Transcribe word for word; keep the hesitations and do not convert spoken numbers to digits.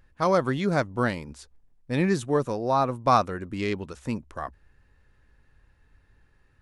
However, you have brains, and it is worth a lot of bother to be able to think properly.